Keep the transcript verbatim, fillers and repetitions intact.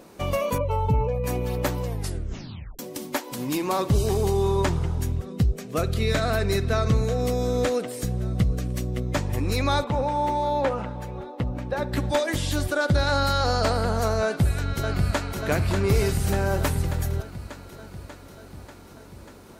Не могу в океане тонуть, не могу так больше страдать, как месяц